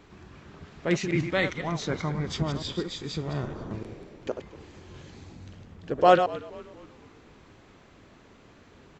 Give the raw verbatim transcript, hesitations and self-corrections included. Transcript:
Basically, Beck, one sec, I'm going to try and switch this around. The bud.